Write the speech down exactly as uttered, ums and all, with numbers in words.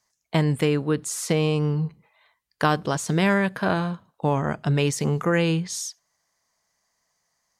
and they would sing God Bless America or Amazing Grace.